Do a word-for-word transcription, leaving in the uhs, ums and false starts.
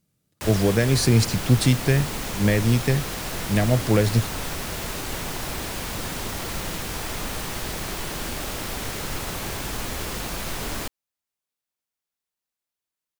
Овладени са институциите, медиите, няма полезни.